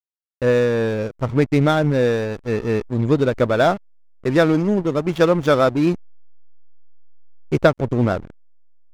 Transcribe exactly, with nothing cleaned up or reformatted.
euh, Chachmei Teiman euh, euh, euh, au niveau de la Kabbalah, eh bien le nom de Rabbi Shalom Sharabi est incontournable.